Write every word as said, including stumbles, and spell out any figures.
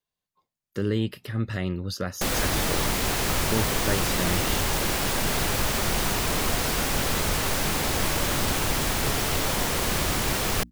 The League campaign was less successful, a fourth place finish.